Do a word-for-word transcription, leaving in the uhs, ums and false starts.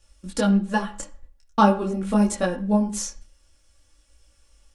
have done that, I will invite her at once.